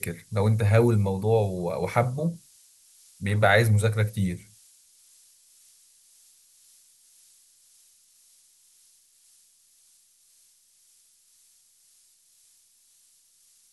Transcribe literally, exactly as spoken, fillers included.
كده لو انت هاوي الموضوع و- وحبه، بيبقى عايز مذاكرة كتير.